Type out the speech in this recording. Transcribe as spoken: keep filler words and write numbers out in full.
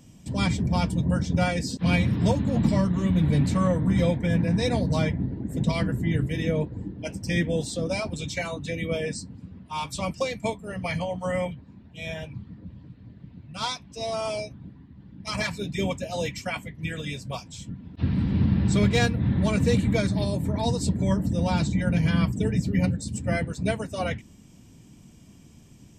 Flashing pots with merchandise. My local card room in Ventura reopened, and they don't like photography or video at the tables, so that was a challenge anyways. Um, so I'm playing poker in my homeroom and not uh, not having to deal with the L A traffic nearly as much. So again, I want to thank you guys all for all the support for the last year and a half. thirty-three hundred subscribers. Never thought I could